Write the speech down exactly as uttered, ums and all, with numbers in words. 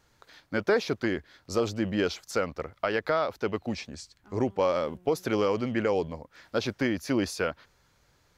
Не те, що ти завжди б'єш в центр, а яка в тебе кучність. Група постріли один біля одного. Значить, ти цілишся